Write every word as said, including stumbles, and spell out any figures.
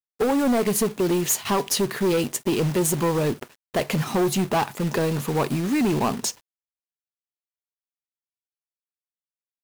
All your negative beliefs help to create the invisible rope that can hold you back from going for what you really want.